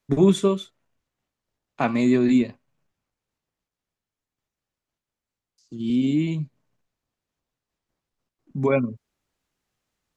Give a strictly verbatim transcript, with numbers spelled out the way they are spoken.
Buzos a mediodía. Y bueno,